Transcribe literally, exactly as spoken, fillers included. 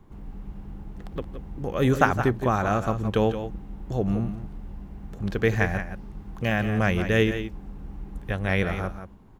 ผมอายุสามสิบกว่าแล้วครับคุณโจ๊กผมผมจะไปหางานใหม่ได้ยังไงล่ะครับ